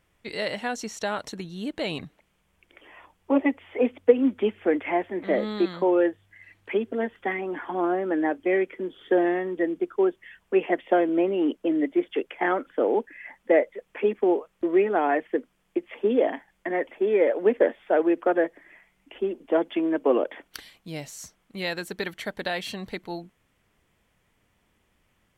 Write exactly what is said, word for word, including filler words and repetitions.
How's your start to the year been? Well, it's it's been different, hasn't it? Mm. Because people are staying home and they're very concerned, and because we have so many in the district council, that people realise that it's here and it's here with us. So we've got to keep dodging the bullet. Yes. Yeah, there's a bit of trepidation. People